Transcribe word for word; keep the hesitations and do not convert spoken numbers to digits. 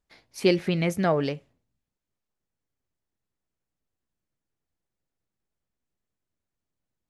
Si el fin es noble.